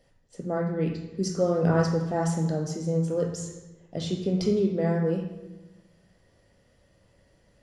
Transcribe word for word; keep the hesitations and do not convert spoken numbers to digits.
said Marguerite, whose glowing eyes were fastened on Suzanne's lips, as she continued merrily,